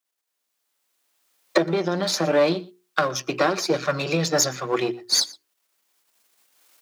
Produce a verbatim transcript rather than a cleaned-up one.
També dóna servei a hospitals i a famílies desafavorides.